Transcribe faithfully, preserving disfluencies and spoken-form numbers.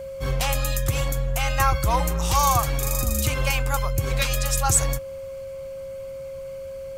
N E P, and now go hard. Kick game proper, nigga, you just lost it.